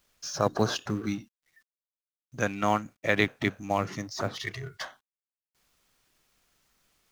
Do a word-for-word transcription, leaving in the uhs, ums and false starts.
supposed to be the non-addictive morphine substitute.